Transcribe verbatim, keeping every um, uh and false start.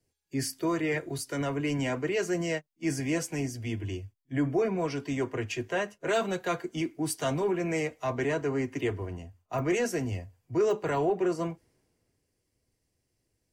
История установления обрезания известна из Библии. Любой может ее прочитать, равно как и установленные обрядовые требования. Обрезание было прообразом